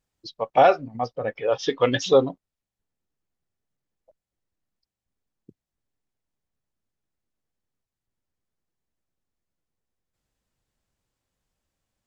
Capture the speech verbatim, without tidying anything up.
sus papás, nomás para quedarse con eso, ¿no?